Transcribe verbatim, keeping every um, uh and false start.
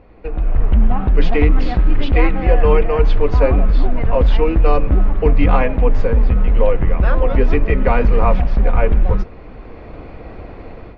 Besteht, bestehen wir neunundneunzig Prozent aus Schuldnern und die ein Prozent sind die Gläubiger. Und wir sind in Geiselhaft der einen Prozent.